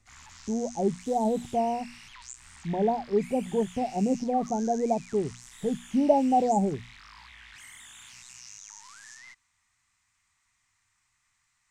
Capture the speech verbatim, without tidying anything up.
तू ऐकते आहेस का? मला एकच गोष्ट अनेक वेळा सांगावी लागते, हे चीड आणणारे आहे.